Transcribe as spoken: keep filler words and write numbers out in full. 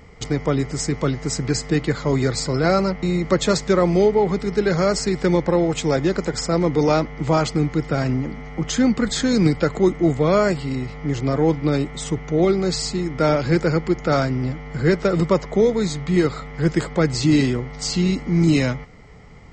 палітыцы і палітыцы бяспекі Хаўер Саляна. І падчас перамоваў гэтай дэлегацыі тэма правоў чалавека таксама была важным пытаннем. У чым прычыны такой увагі міжнароднай супольнасці да гэтага пытання? Гэта выпадковы збег гэтых падзеяў ці не?